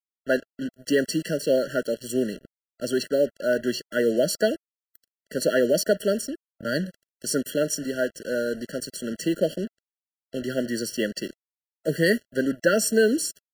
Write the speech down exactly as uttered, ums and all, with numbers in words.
weil D M T kannst du halt auch so nehmen. Also ich glaube, äh, durch Ayahuasca, kennst du Ayahuasca-Pflanzen? Nein? Das sind Pflanzen, die halt, äh, die kannst du zu einem Tee kochen und die haben dieses D M T. Okay. Wenn du das nimmst